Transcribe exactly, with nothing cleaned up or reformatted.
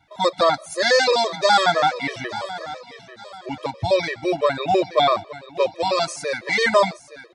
Kota celog dana i života. U topoli bubanj lupa, topola se vinom